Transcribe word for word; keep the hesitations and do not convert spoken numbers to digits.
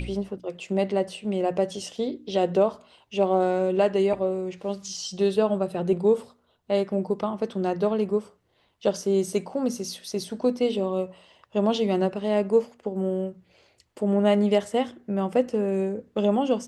cuisine, faudrait que tu m'aides là-dessus, mais la pâtisserie, j'adore. Genre, euh, là, d'ailleurs, euh, je pense d'ici deux heures, on va faire des gaufres avec mon copain. En fait, on adore les gaufres. Genre, c'est c'est con, mais c'est sous, c'est sous-coté. Genre, euh, vraiment, j'ai eu un appareil à gaufres pour mon, pour mon anniversaire. Mais en fait, euh, vraiment, genre,